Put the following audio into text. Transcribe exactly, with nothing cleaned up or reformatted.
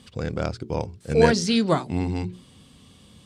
playing basketball. And four then, zero. Mm-hmm.